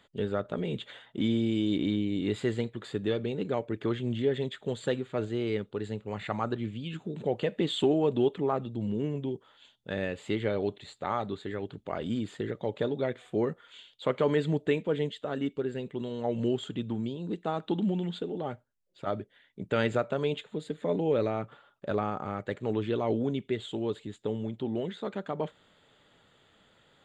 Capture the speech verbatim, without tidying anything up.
Exatamente. E, e esse exemplo que você deu é bem legal, porque hoje em dia a gente consegue fazer, por exemplo, uma chamada de vídeo com qualquer pessoa do outro lado do mundo, eh, seja outro estado, seja outro país, seja qualquer lugar que for. Só que ao mesmo tempo a gente tá ali, por exemplo, num almoço de domingo e tá todo mundo no celular, sabe? Então é exatamente o que você falou. Ela, ela, a tecnologia ela une pessoas que estão muito longe, só que acaba